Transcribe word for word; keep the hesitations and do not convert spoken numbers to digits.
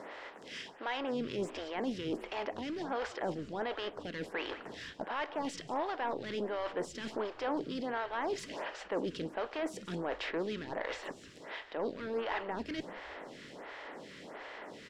My name is Deanna Yates, and I'm the host of Wannabe Clutter-Free, a podcast all about letting go of the stuff we don't need in our lives so that we can focus on what truly matters. Don't worry, I'm not going to...